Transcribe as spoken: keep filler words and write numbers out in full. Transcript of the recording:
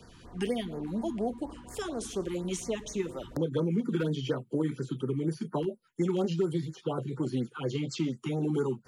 Breno Longobuco fala sobre a iniciativa. Uma gama muito grande de apoio à infraestrutura municipal e no ano de dois mil e vinte e quatro, inclusive, a gente tem um número